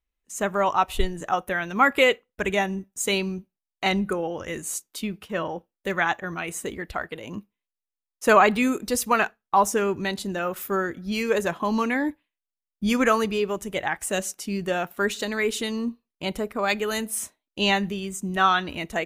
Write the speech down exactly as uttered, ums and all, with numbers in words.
several options out there on the market, but again, same end goal is to kill the rat or mice that you're targeting. So I do just want to also mention, though, for you as a homeowner, you would only be able to get access to the first generation anticoagulants and these non-anticoagulants